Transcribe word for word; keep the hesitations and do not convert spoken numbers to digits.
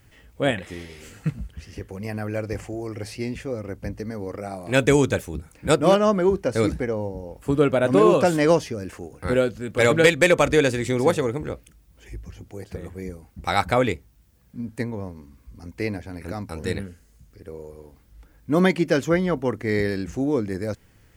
Bueno. Este, si se ponían a hablar de fútbol recién, yo de repente me borraba. ¿No te gusta el fútbol? No, no, no me gusta, sí, gusta? pero... ¿Fútbol para no todos? Me gusta el negocio del fútbol. Ah. Pero, pero ejemplo, ¿ves los partidos de la selección uruguaya, sí. por ejemplo? Sí, por supuesto, sí. los veo. ¿Pagás cable? Tengo antena ya en el campo. Antena. ¿no? Pero no me quita el sueño porque el fútbol desde hace